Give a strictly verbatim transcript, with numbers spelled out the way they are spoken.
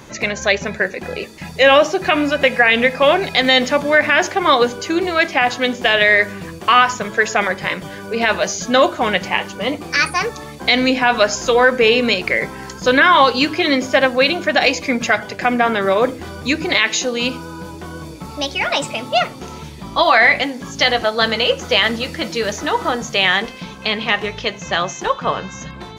It's gonna slice them perfectly. It also comes with a grinder cone, and then Tupperware has come out with two new attachments that are awesome for summertime. We have a snow cone attachment. Awesome. And we have a sorbet maker. So now you can, instead of waiting for the ice cream truck to come down the road, you can actually make your own ice cream. Yeah. Or instead of a lemonade stand, you could do a snow cone stand and have your kids sell snow cones.